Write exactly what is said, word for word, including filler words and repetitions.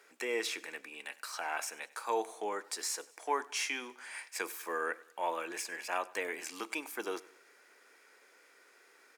this. You're going to be in a class and a cohort to support you. So for all our listeners out there, is looking for those